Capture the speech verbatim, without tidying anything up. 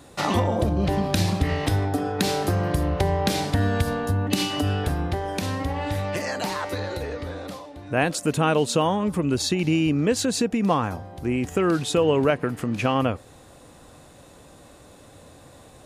home. That's the title song from the C D Mississippi Mile, the third solo record from John O.